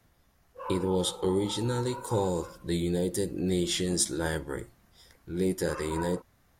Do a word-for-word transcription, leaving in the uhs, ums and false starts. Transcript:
It was originally called the United Nations Library, later the United